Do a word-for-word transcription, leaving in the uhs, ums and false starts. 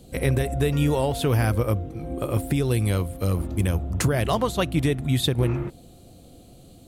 And th- then you also have a, a feeling of, of, you know, dread, almost like you did, you said when